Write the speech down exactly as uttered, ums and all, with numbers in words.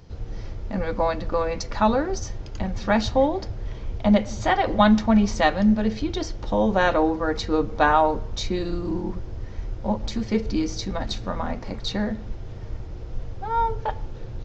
And we're going to go into colors and threshold, and it's set at one twenty-seven, but if you just pull that over to about two, oh, two fifty is too much for my picture. Oh, that,